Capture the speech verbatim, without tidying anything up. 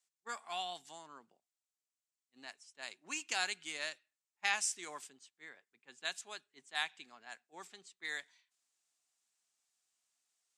We're all vulnerable in that state. We got to get past the orphan spirit, because that's what it's acting on, that orphan spirit.